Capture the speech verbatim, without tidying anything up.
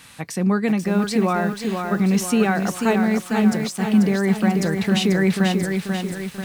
And we're going to go to our, we're going to see our, our primary friends, our secondary friends, our tertiary friends.